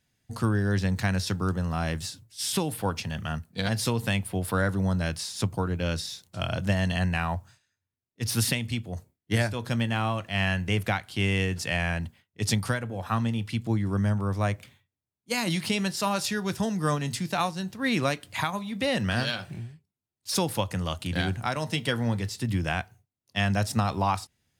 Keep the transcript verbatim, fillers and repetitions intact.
careers and kind of suburban lives. So fortunate, man. Yeah. And so thankful for everyone that's supported us uh, then and now. It's the same people. Yeah. Still coming out and they've got kids, and it's incredible how many people you remember of like, yeah, you came and saw us here with Homegrown in two thousand three. Like, how have you been, man? Yeah. So fucking lucky, dude. Yeah. I don't think everyone gets to do that. And that's not lost